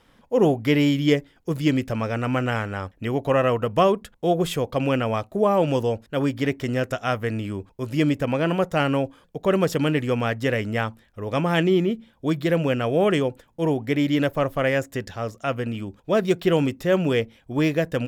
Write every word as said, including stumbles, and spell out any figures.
urungiriirie uthie mita magana manana ni gukora roundabout ugucoka mwena waku wa umotho na wingire Kenyatta Avenue uthie mita magana matano ukore macemanirio ma njira inya rugama hanini wingire mwena worio urungiriirie na barabara ya State House Avenue wathio kilomita imwe wigate